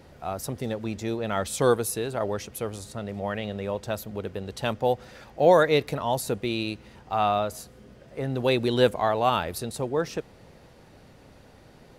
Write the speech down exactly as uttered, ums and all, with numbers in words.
Uh, something that we do in our services, our worship services Sunday morning. In the Old Testament would have been the temple, or it can also be uh, in the way we live our lives. And so worship